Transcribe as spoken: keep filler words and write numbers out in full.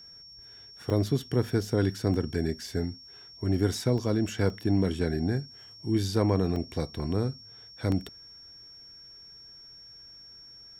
Fransuz professor Alexander Beneksin, universal galim Şahabdin Marjanini öz zamanının Platonu hem